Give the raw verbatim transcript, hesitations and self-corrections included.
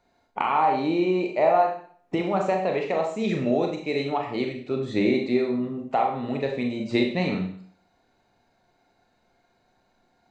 Aí ela teve uma certa vez que ela cismou de querer ir numa rave de todo jeito e eu não tava muito afim de ir de jeito nenhum.